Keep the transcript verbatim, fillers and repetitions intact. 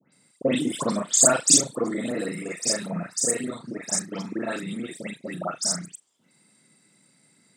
El iconostacio proviene de la iglesia del monasterio de San John Vladimir en Elbasan.